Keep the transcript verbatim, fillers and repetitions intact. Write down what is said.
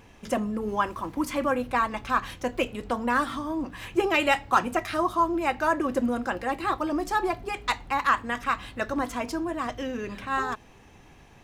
จำนวนของผู้ใช้บริการนะคะจะติดอยู่ตรงหน้าห้องยังไงเนี่ยก่อนที่จะเข้าห้องเนี่ยก็ดูจำนวนก่อนก็ได้ถ้าว่าเราไม่ชอบยัดเยียดอัดแออัดนะคะแล้วก็มาใช้ช่วงเวลาอื่นค่ะ